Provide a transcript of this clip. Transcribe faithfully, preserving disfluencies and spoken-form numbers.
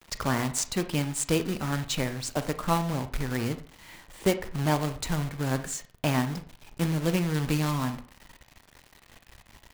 glance took in stately armchairs of the Cromwell period, thick, mellow-toned rugs, and, in the living room beyond,